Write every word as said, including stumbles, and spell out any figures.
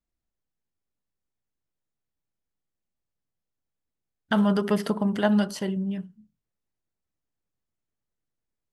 Ah, ma dopo il tuo compleanno c'è il mio.